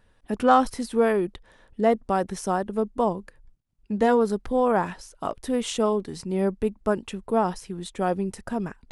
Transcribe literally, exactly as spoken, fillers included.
At last his road led by the side of a bog. There was a poor ass up to his shoulders near a big bunch of grass he was striving to come at.